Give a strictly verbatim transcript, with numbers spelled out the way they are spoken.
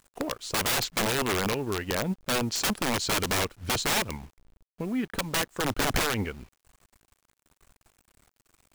Of course, I've asked them over and over again, and something was said about this autumn, when we had come back from Pamperingen.